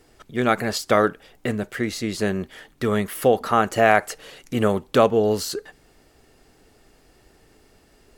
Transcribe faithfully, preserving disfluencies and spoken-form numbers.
You're not going to start in the preseason doing full contact, you know, doubles.